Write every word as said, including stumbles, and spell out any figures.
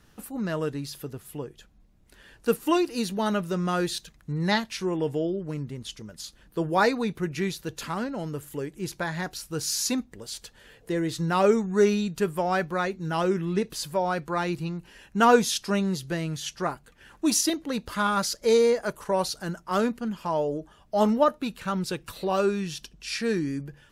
Melodies for the flute. The flute is one of the most natural of all wind instruments. The way we produce the tone on the flute is perhaps the simplest. There is no reed to vibrate, no lips vibrating, no strings being struck. We simply pass air across an open hole on what becomes a closed tube